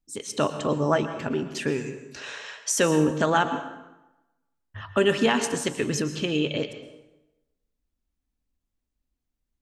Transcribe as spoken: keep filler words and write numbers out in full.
because it stopped all the light coming through. So the lamp, oh no, he asked us if it was okay. It,